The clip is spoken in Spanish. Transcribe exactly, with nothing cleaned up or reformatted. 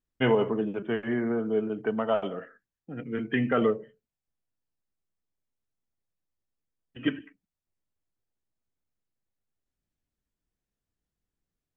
Me voy porque yo estoy del, del- del tema calor, del team calor. ¿Y qué-